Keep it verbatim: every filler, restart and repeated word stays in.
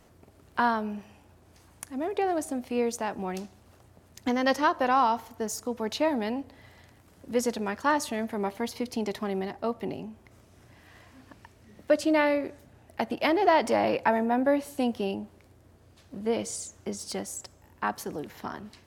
Um, I remember dealing with some fears that morning. And then to top it off, the school board chairman visited my classroom for my first fifteen to twenty minute opening. But you know, at the end of that day, I remember thinking, this is just absolute fun.